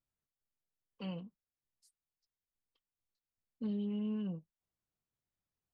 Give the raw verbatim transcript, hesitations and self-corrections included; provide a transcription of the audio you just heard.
응. 음.